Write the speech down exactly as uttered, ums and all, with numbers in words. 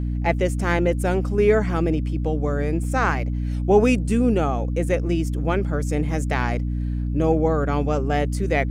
At this time, it's unclear how many people were inside. What we do know is at least one person has died. No word on what led to that